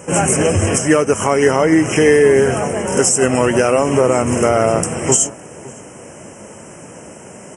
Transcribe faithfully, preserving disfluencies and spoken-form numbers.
زیادخواهی هایی که استعمارگران دارن و